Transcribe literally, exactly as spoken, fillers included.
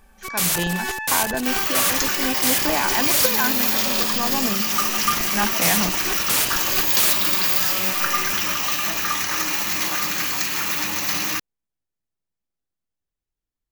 ficar bem marcada nesse acontecimento nuclear. É nuclear, né? Que acontece novamente na Terra.